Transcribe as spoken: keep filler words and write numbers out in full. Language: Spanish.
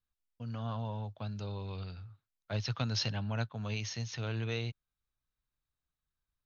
Uno cuando, a veces cuando se enamora, como dicen, se vuelve